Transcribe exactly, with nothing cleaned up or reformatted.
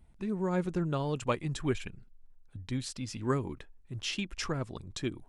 They arrive at their knowledge by intuition, a deuced easy road, and cheap traveling too.